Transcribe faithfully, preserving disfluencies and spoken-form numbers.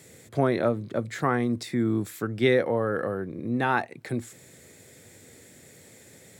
point of, of trying to forget or, or not conf-